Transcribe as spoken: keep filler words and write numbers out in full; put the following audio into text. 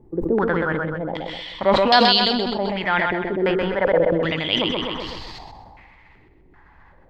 உதவி வருகின்றனர். ரஷ்யா மீண்டும் உக்ரைன் மீதான தாக்குதலை தீவிரப்படுத்தியுள்ள நிலையில்